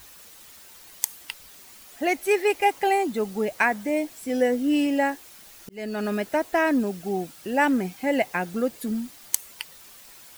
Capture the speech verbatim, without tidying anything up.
Ɣletivi keklẽ dzogoe ade si le ɣi la le nɔnɔmetata nogo la me hele aglo tum.